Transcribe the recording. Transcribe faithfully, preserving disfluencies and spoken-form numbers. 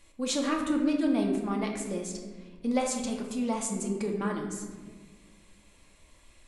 We shall have to omit your name from our next list, unless you take a few lessons in good manners.